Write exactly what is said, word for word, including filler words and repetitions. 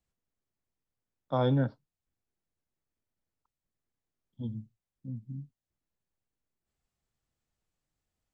Aynen. Hı hı. Hı hı.